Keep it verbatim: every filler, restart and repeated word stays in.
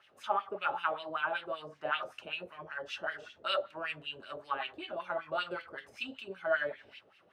talk about how a lot of those doubts came from her church upbringing of, like, you know, her mother critiquing her